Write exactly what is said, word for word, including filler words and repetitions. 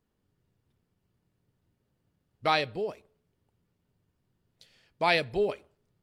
By a boy. By a boy.